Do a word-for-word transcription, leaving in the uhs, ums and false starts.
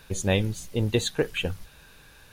names in description.